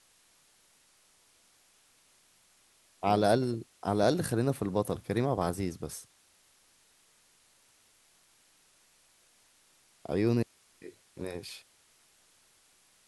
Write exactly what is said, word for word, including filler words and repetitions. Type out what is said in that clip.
على الاقل على الاقل خلينا في البطل كريم عبد العزيز بس. عيوني. ماشي.